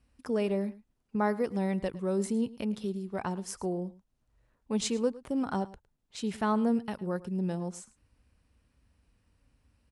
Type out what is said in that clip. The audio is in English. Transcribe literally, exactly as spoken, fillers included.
Later, Margaret learned that Rosie and Katie were out of school. When she looked them up, she found them at work in the mills.